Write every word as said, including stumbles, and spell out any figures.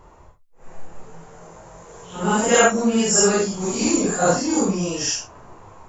Она хотя бы умеет заводить будильник, а ты не умеешь.